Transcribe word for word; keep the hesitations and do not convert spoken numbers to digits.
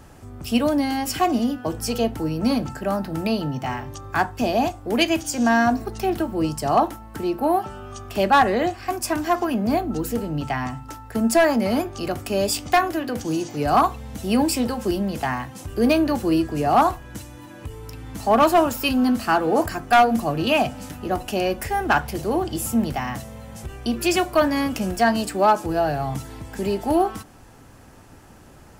뒤로는 산이 멋지게 보이는 그런 동네입니다. 앞에 오래됐지만 호텔도 보이죠? 그리고 개발을 한창 하고 있는 모습입니다. 근처에는 이렇게 식당들도 보이고요. 미용실도 보입니다. 은행도 보이고요. 걸어서 올 수 있는 바로 가까운 거리에 이렇게 큰 마트도 있습니다. 입지 조건은 굉장히 좋아 보여요. 그리고